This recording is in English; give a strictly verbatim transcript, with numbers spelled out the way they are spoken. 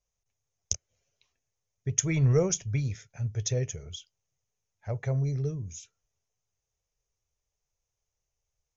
Between roast beef and potatoes, how can we lose?